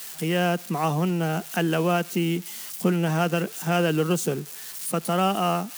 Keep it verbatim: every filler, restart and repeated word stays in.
آيات معهن اللواتي قلنا هذا هذا للرسل. فتراءى